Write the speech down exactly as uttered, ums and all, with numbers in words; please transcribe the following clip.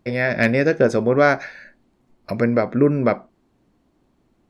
อย่างเงี้ยอันนี้ถ้าเกิดสมมุติว่าเอาเป็นแบบรุ่นแบบ